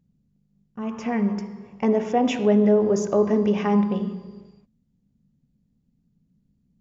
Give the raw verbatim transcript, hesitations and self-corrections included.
I turned, and the French window was open behind me.